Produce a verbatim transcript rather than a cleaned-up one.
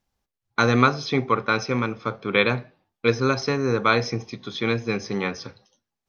Además de su importancia manufacturera, es la sede de varias instituciones de enseñanza.